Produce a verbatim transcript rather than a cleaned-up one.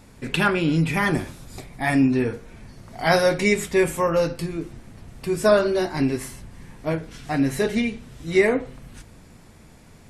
Coming in China, and uh, as a gift for the two, two thousand thirty year,